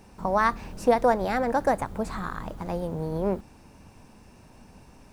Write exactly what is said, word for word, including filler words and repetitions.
เพราะว่าเชื้อตัวนี้มันก็เกิดจากผู้ชายอะไรอย่างนี้